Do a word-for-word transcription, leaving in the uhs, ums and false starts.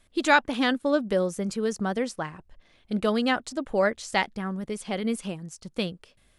He dropped the handful of bills into his mother's lap and, going out to the porch, sat down with his head in his hands to think.